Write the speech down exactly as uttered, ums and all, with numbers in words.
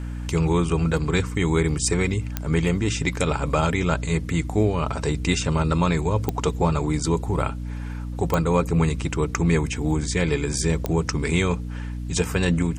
Kiongozi wa muda mrefu Yoweri Museveni ameliambia shirika la habari la A P kuwa ataitisha maandamano iwapo kutakuwa na wizi wa kura. Kwa upande wake, mwenyekiti wa tume ya uchaguzi alielezea kuwa tume hiyo itafanya juu